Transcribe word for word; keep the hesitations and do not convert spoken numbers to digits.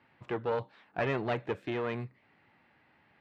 comfortable. I didn't like the feeling